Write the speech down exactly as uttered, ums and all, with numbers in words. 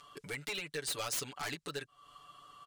ventilator சுவாசம் அளிப்பதற்கு